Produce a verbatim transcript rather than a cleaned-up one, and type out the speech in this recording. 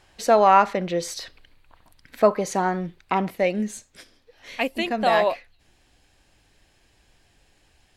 so off and just focus on, on things. I think, though, back.